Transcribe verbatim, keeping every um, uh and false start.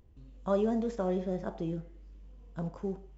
or you want do story first up to you I'm cool